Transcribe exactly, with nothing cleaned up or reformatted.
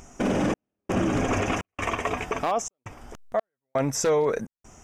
Awesome. All right, everyone. So